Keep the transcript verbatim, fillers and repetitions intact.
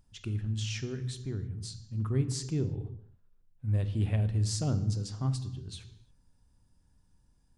which gave him sure experience and great skill, and that he had his sons as hostages.